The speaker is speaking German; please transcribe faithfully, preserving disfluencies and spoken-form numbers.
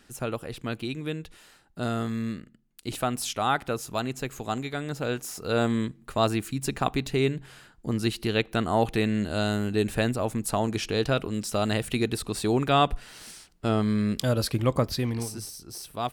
ist halt auch echt mal Gegenwind. Ähm, ich fand es stark, dass Wanizek vorangegangen ist als ähm, quasi Vizekapitän und sich direkt dann auch den, äh, den Fans auf den Zaun gestellt hat und es da eine heftige Diskussion gab. Ähm, ja, das ging locker zehn Minuten. Es, es, es war